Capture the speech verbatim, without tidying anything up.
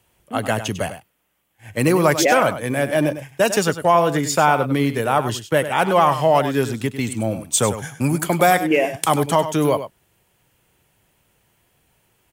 I got your back. And they were like stunned. And, that, and that's just a quality side of me that I respect. I know how hard it is to get these moments. So when we come back, yeah. I'm going to talk to uh,